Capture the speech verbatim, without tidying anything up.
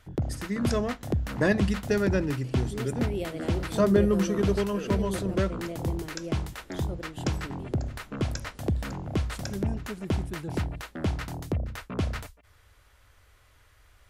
İstediğim zaman ben git demeden de git diyorsun dedim. Sen benimle bu şekilde konuşmuş olmalısın. Ben...